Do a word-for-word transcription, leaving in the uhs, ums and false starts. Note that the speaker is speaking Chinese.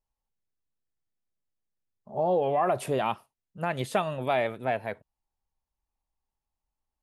哦，我玩了缺牙，那你上外外太空